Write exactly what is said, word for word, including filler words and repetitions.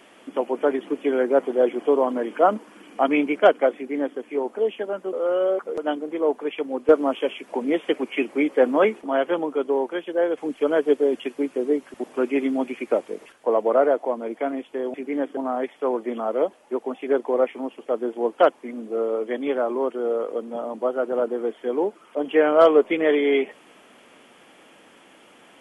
S-au purtat discuțiile legate de ajutorul american. Am indicat că ar fi bine să fie o creșă, pentru că ne-am gândit la o creșă modernă, așa și cum este, cu circuite noi. Mai avem încă două creșe, dar ele funcționează pe circuite vechi cu clădiri modificate. Colaborarea cu americani este și bine una extraordinară. Eu consider că orașul nostru s-a dezvoltat prin venirea lor în, în baza de la Deveselu. În general, tinerii